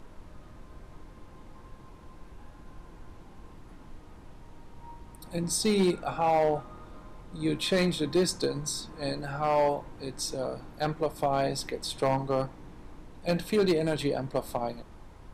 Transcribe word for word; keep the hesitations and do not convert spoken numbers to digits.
and see how you change the distance and how it uh, amplifies, gets stronger, and feel the energy amplifying it.